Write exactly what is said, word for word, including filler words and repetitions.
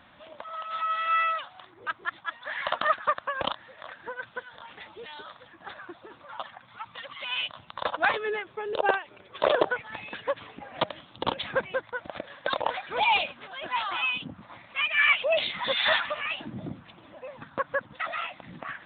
Wait a minute, from the back.